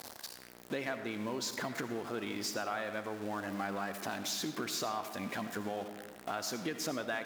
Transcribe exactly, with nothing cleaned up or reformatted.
They have the most comfortable hoodies that I have ever worn in my lifetime. Super soft and comfortable. Uh, so get some of that